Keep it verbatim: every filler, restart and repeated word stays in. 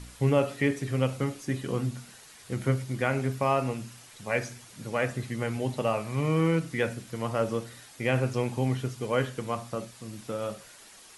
hundertvierzig, hundertfünfzig und im fünften Gang gefahren und du weißt, du weißt nicht, wie mein Motor da die ganze Zeit gemacht hat, also die ganze Zeit so ein komisches Geräusch gemacht hat und äh,